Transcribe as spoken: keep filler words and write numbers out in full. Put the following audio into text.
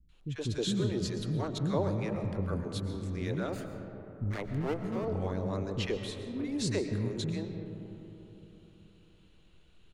Just as soon as it's once going, it'll burn smoothly enough. I'll pour full oil on the chips. What do you say, Coonskin?